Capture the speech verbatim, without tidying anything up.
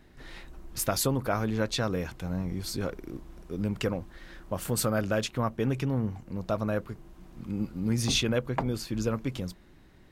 Estaciona o carro, ele já te alerta, né? Isso já, eu lembro que era um, uma funcionalidade que é uma pena que não não estava na época, não existia na época que meus filhos eram pequenos.